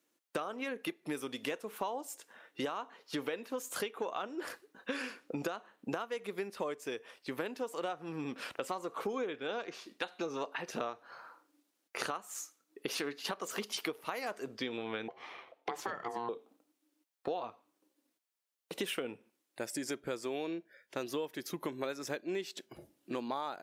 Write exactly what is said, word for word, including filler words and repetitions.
Daniel gibt mir so die Ghetto-Faust, ja, Juventus-Trikot an, und da, na, wer gewinnt heute? Juventus oder, hm, das war so cool, ne? Ich dachte nur so, Alter, krass, ich, ich habe das richtig gefeiert in dem Moment. Das war also, boah, richtig schön. Dass diese Person dann so auf dich zukommt, weil es ist halt nicht normal.